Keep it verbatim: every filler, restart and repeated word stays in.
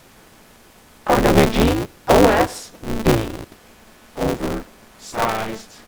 R W G O S B. Oversized